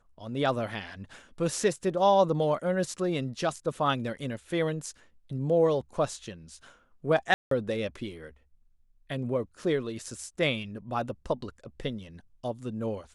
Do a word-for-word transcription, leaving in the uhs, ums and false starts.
on the other hand, persisted all the more earnestly in justifying their interference in moral questions wherever they appeared, and were clearly sustained by the public opinion of the North.